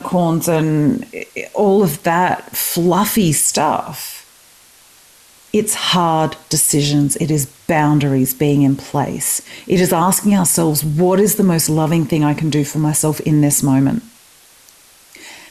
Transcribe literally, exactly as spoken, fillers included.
corns and all of that fluffy stuff. It's hard decisions. It is boundaries being in place. It is asking ourselves, what is the most loving thing I can do for myself in this moment?